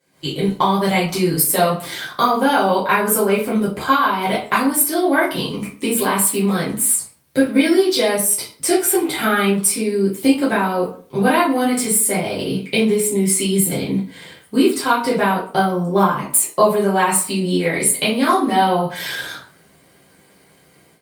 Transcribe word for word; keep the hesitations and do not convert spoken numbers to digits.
in all that I do. So although I was away from the pod, I was still working these last few months, but really just took some time to think about what I wanted to say in this new season. We've talked about a lot over the last few years, and y'all know